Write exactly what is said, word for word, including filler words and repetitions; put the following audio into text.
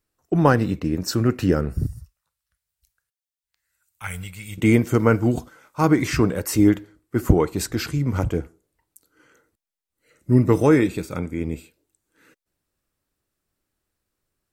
um meine Ideen zu notieren. Einige Ideen für mein Buch habe ich schon erzählt, bevor ich es geschrieben hatte. Nun bereue ich es ein wenig.